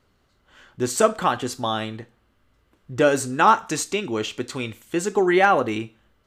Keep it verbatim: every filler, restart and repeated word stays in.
The subconscious mind does not distinguish between physical reality